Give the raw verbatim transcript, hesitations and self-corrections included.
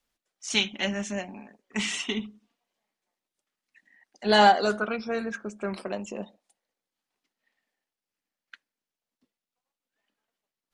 Sí, ese es en... Sí. La, la Torre Eiffel es justo en Francia.